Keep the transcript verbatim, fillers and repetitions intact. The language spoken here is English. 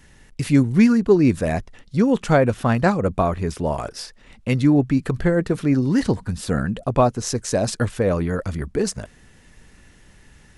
If you really believe that, you will try to find out about his laws, and you will be comparatively little concerned about the success or failure of your business.